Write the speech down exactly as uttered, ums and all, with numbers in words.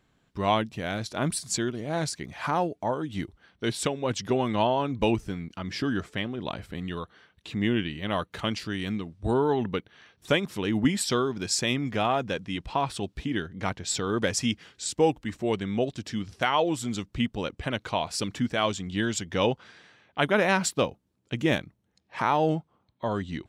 broadcast, I'm sincerely asking, how are you? There's so much going on, both in, I'm sure, your family life, in your community, in our country, in the world, but thankfully we serve the same God that the Apostle Peter got to serve as he spoke before the multitude, thousands of people at Pentecost some two thousand years ago. I've got to ask, though, again, how are you?